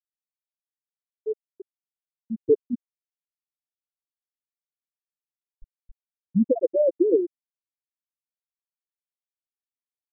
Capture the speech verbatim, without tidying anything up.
You got a bad day.